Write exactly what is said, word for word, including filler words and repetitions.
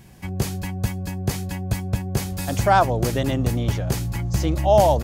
and travel within Indonesia, seeing all